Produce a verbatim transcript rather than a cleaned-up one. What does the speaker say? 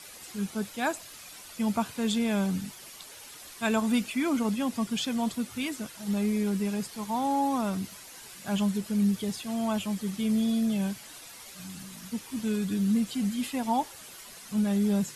ce podcast, qui ont partagé euh, leur vécu aujourd'hui en tant que chef d'entreprise. On a eu des restaurants, euh, agences de communication, agences de gaming, euh, beaucoup de, de métiers différents. On a eu euh,